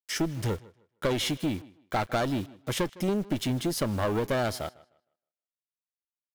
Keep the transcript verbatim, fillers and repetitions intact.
शुद्ध, कैशिकी, काकाली अशा तीन पिचींची संभाव्यताय आसा.